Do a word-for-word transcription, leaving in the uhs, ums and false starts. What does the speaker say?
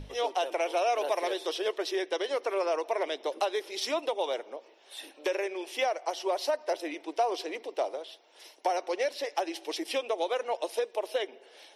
a trasladar ao Parlamento, señor presidente, veño a trasladar ao Parlamento a decisión do Goberno de renunciar ás súas actas de diputados e diputadas para poñerse a disposición do Goberno o cen por cen